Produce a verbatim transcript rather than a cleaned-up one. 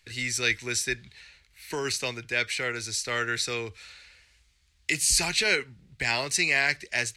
He's like listed first on the depth chart as a starter. So it's such a balancing act as